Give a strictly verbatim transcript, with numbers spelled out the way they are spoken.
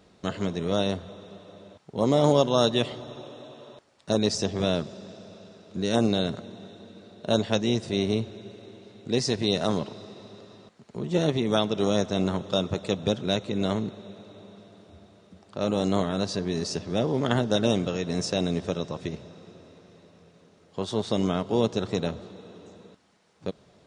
أحمد رواية. وما هو الراجح؟ الاستحباب، لأن الحديث فيه ليس فيه أمر، وجاء في بعض الروايات أنه قال فكبر، لكنهم قالوا أنه على سبيل الاستحباب، ومع هذا لا ينبغي الإنسان أن يفرط فيه، خصوصا مع قوة الخلاف.